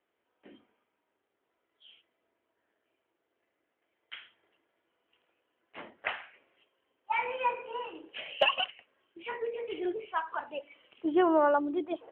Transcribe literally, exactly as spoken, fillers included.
तुझे वाला मुझे दे।